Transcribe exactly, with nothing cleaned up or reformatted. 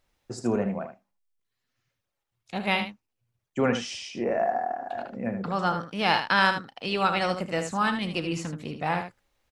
let's do it anyway. Okay. Do you want to share? Yeah, hold on. Yeah. Um, you want me to look at this one and give you some feedback?